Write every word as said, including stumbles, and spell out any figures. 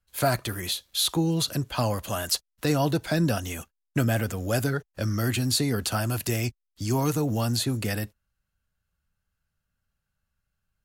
Factories, schools, and power plants, they all depend on you. No matter the weather, emergency, or time of day, you're the ones who get it